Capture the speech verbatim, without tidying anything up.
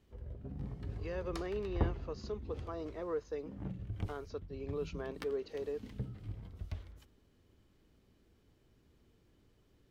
You have a mania for simplifying everything, answered the Englishman, irritated.